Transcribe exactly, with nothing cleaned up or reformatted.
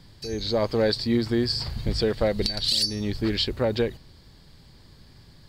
Stage is authorized to use these. It's been certified by National Indian Youth Leadership Project.